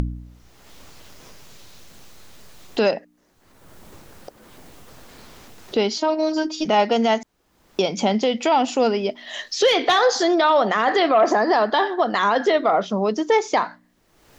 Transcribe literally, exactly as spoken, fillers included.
对对，上工资替代更加眼前最壮硕的一，所以当时你知道我拿这本儿，我想想，当时我拿到这本儿的时候，我就在想。